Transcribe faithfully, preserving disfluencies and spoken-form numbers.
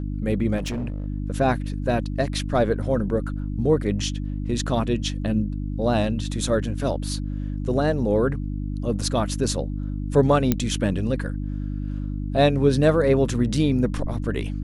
may be mentioned the fact that ex-Private Hornibrook mortgaged his cottage and land to Sergeant Phelps, the landlord of the Scotch Thistle, for money to spend in liquor, and was never able to redeem the property.